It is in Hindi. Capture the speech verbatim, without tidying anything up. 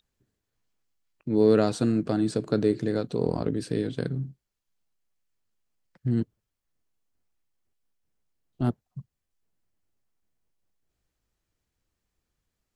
वो राशन पानी सबका देख लेगा तो और भी सही हो जाएगा। हम्म। हाँ।